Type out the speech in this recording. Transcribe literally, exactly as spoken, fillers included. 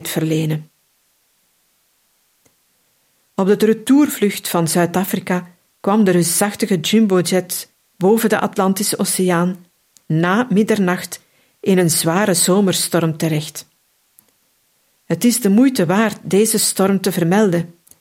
verlenen. Op de retourvlucht van Zuid-Afrika kwam de reusachtige jumbojet boven de Atlantische Oceaan na middernacht in een zware zomerstorm terecht. Het is de moeite waard deze storm te vermelden,